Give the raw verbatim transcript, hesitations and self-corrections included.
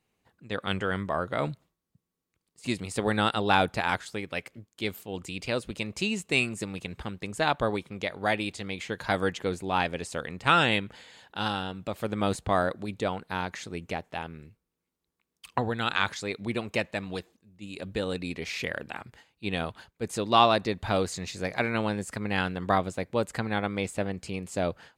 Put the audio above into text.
They're under embargo. Excuse me. So we're not allowed to actually like give full details. We can tease things and we can pump things up, or we can get ready to make sure coverage goes live at a certain time. Um, but for the most part, we don't actually get them, or we're not actually, we don't get them with the ability to share them, you know. But so Lala did post and she's like, I don't know when this is coming out. And then Bravo's like, well, it's coming out on May seventeenth. So